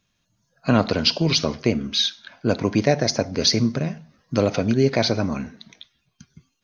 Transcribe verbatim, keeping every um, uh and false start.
En el transcurs del temps, la propietat ha estat de sempre de la família Casademont.